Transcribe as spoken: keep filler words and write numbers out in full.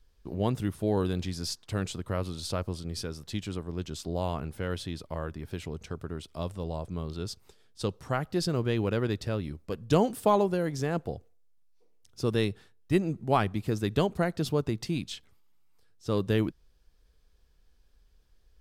one through four, then Jesus turns to the crowds of disciples and he says, the teachers of religious law and Pharisees are the official interpreters of the law of Moses. So practice and obey whatever they tell you, but don't follow their example. So they didn't, why? Because they don't practice what they teach. So they